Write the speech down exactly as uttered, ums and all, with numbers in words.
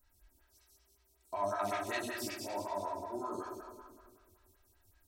our identity or our worth